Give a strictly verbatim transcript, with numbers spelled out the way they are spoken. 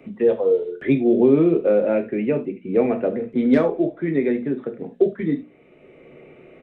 critères euh, rigoureux euh, à accueillir des clients à table. Il n'y a aucune égalité de traitement, aucune.